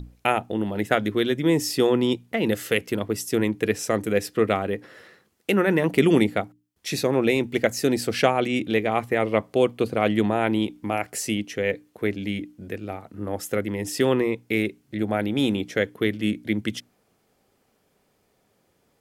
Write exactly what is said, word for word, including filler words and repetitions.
ha un'umanità di quelle dimensioni è in effetti una questione interessante da esplorare, e non è neanche l'unica. Ci sono le implicazioni sociali legate al rapporto tra gli umani maxi, cioè quelli della nostra dimensione, e gli umani mini, cioè quelli rimpiccioliti.